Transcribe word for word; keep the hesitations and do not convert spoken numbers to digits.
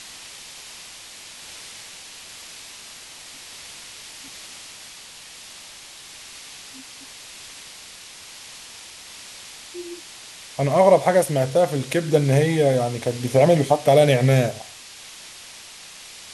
انا اغرب حاجه سمعتها في الكبده ان هي يعني كانت بتتعمل ويحط عليها نعناع.